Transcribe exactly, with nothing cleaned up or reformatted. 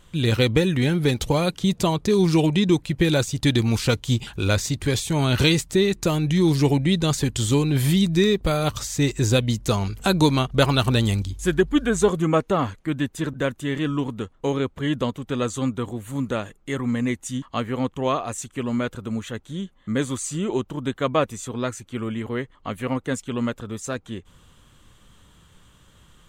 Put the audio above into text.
Les rebelles du M vingt-trois qui tentaient aujourd'hui d'occuper la cité de Mushaki. La situation est restée tendue aujourd'hui dans cette zone vidée par ses habitants. À Goma, Bernard Nanyangui. C'est depuis deux heures du matin que des tirs d'artillerie lourde ont repris dans toute la zone de Ruvunda et Rumeneti, environ trois à six kilomètres de Mushaki, mais aussi autour de Kabati sur l'axe Kilolirwe, environ quinze kilomètres de Sake.